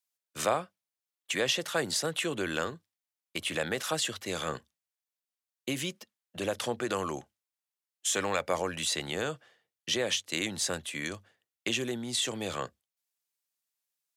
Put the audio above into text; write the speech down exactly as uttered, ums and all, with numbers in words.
Va, tu achèteras une ceinture de lin et tu la mettras sur tes reins. Évite de la tremper dans l'eau. Selon la parole du Seigneur, j'ai acheté une ceinture et je l'ai mise sur mes reins.